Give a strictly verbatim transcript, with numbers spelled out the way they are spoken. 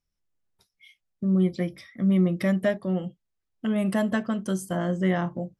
Muy rica. A mí me encanta con, a mí me encanta con tostadas de ajo.